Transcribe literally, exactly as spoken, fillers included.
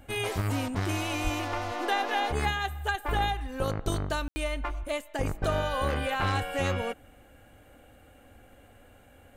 Sin ti deberías hacerlo tú también. Esta historia se borró.